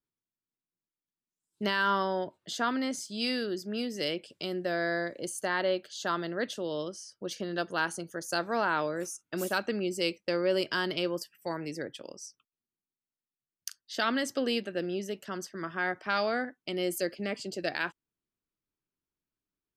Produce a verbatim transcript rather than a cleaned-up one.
Now, shamanists use music in their ecstatic shaman rituals, which can end up lasting for several hours, and without the music, they're really unable to perform these rituals. Shamanists believe that the music comes from a higher power and is their connection to their afterlife.